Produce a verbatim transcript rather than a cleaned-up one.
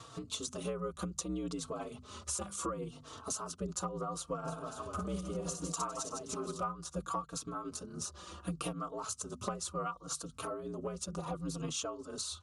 as the hero continued his way, set free, as has been told elsewhere. Prometheus and Titan were bound to the Caucasus Mountains, and came at last to the place where Atlas stood carrying the weight of the heavens on his shoulders.